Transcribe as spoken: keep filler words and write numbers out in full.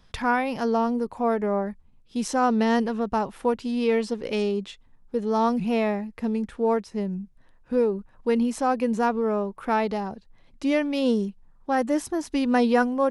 Tarring along the corridor, he saw a man of about forty years of age, with long hair, coming towards him, who, when he saw Genzaburô, cried out, "Dear me! Why, this must be my young Lord